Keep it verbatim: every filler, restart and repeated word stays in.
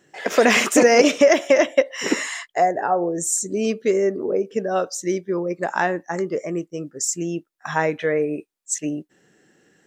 for that today. And I was sleeping, waking up, sleeping, waking up. I, I didn't do anything but sleep, hydrate, sleep.